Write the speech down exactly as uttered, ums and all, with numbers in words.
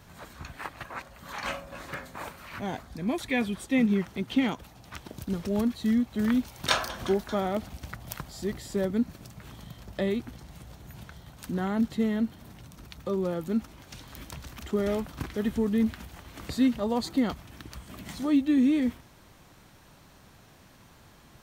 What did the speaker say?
Alright, now most guys would stand here and count. You know, one, two, three, four, five, six, seven, eight, nine, ten, eleven, twelve, thirteen, fourteen. See, I lost count. So what you do here